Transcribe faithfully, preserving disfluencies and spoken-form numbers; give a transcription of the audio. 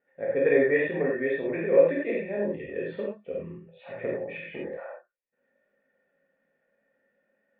그들의 회심을 위해서 우리들이 어떻게 해야 하는지에 대해서 좀 살펴보고 싶습니다.